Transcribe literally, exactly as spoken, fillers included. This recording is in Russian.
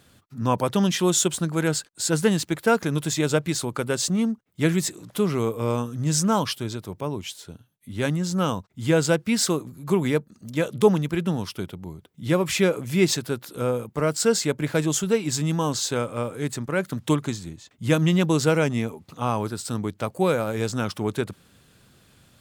Ну, а потом началось, собственно говоря, создание спектакля. Ну, то есть я записывал когда с ним. Я же ведь тоже э, не знал, что из этого получится. Я не знал. Я записывал, грубо говоря, я, я дома не придумал, что это будет. Я вообще весь этот э, процесс, я приходил сюда и занимался э, этим проектом только здесь. Я, мне не было заранее, а, вот эта сцена будет такое, а я знаю, что вот это...